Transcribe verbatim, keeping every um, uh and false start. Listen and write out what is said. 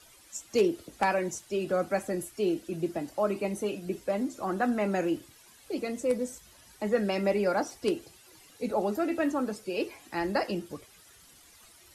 state, current state or present state. It depends, or you can say it depends on the memory. So you can say this as a memory or a state. It also depends on the state and the input.